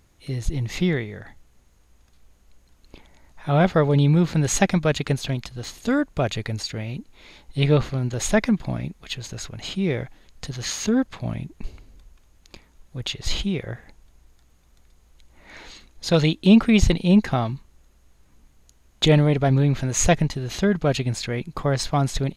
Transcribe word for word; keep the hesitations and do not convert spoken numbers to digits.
is inferior. However, when you move from the second budget constraint to the third budget constraint, you go from the second point, which is this one here, to the third point, which is here. So the increase in income generated by moving from the second to the third budget constraint corresponds to an